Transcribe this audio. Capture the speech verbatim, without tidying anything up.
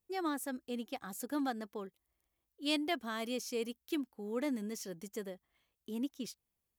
കഴിഞ്ഞ മാസം എനിക്ക് അസുഖം വന്നപ്പോൾ എൻറെ ഭാര്യ ശരിക്കും കൂടെ നിന്ന് ശ്രദ്ധിച്ചത് എനിക്കിഷ്ടമായി.